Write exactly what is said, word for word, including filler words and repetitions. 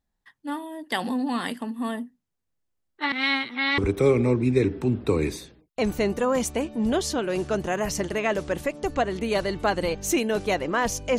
No, chồng ở ngoài không thôi. Sobre todo no olvide el punto es. En Centro Oeste no solo encontrarás el regalo perfecto para el Día del Padre, sino que además es